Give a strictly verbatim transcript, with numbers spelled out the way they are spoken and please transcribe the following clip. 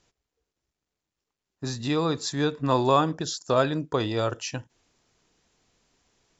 сделай цвет на лампе сталин поярче